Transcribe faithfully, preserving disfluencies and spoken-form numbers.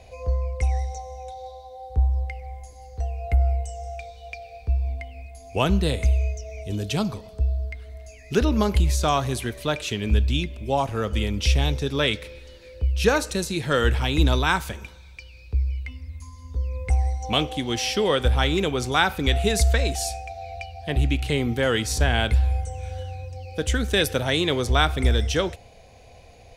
One day, in the jungle, Little Monkey saw his reflection in the deep water of the enchanted lake just as he heard Hyena laughing. Monkey was sure that Hyena was laughing at his face, and he became very sad. The truth is that Hyena was laughing at a joke